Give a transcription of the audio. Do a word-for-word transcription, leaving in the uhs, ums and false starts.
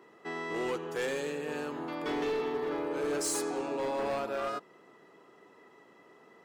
O tempo explora